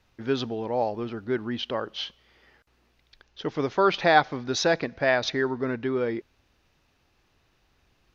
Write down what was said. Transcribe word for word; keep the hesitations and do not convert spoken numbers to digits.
visible at all. Those are good restarts. So for the first half of the second pass here, we're going to do a